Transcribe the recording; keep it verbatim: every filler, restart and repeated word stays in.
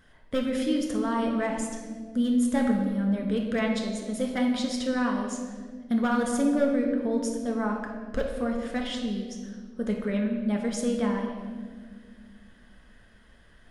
They refused to lie at rest, leaned stubbornly on their big branches as if anxious to rise, and while a single root holds to the rock, put forth fresh leaves with a grim never say die.